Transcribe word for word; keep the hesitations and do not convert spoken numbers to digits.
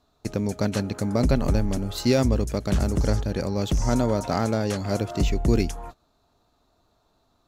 ditemukan dan dikembangkan oleh manusia merupakan anugerah dari Allah Subhanahu wa Ta'ala yang harus disyukuri.